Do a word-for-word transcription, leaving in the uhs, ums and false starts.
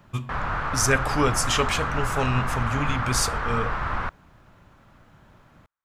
Sehr kurz. Ich glaube, ich habe nur von vom Juli bis äh,